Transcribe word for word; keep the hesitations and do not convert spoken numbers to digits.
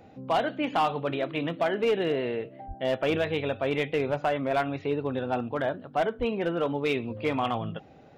பருத்தி சாகுபடி அப்படின்னு பல்வேறு பயிர் வகைகளை பயிரிட்டு விவசாயம் வேளாண்மை செய்து கொண்டிருந்தாலும் கூட பருத்திங்கிறது ரொம்பவே முக்கியமான ஒன்று.